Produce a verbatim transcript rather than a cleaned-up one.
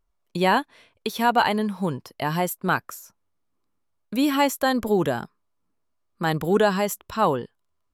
Ja, ich habe einen Hund, er heißt Max. Wie heißt dein Bruder? Mein Bruder heißt Paul.